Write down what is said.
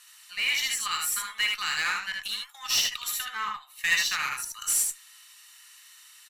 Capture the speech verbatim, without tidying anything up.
legislação declarada inconstitucional, fecha aspas.